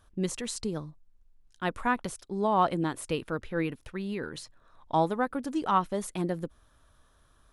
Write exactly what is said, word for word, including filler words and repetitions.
Mister Steele, I practiced law in that state for a period of three years. All the records of the office and of the